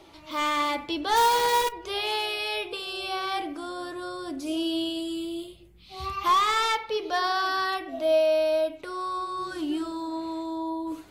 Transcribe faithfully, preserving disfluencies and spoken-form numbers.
Happy birthday, dear Guruji. Happy birthday to you.